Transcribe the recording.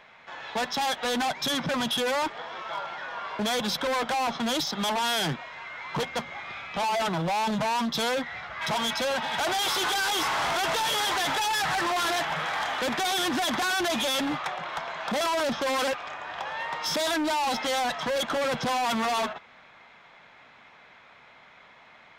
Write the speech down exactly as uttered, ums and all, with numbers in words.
Let's hope they're not too premature. We need to score a goal from this. Malone, quick to play on a long bomb too. Tommy too, and there she goes! The Demons have got up and won it! The Demons have done it again! Who would have thought it? Seven goals down at three-quarter time, Rob.